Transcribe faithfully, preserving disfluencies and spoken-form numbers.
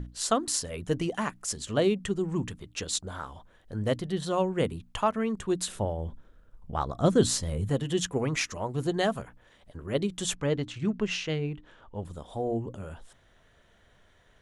Some say that the axe is laid to the root of it just now, and that it is already tottering to its fall, while others say that it is growing stronger than ever, and ready to spread its upas shade over the whole earth.